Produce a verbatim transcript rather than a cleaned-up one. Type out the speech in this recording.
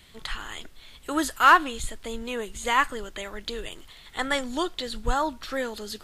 time. It was obvious that they knew exactly what they were doing, and they looked as well drilled as